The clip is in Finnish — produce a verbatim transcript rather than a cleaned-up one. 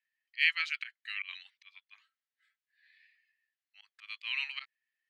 Ei väsytä kyllä, mutta tota... Mutta tota on ollut vähän...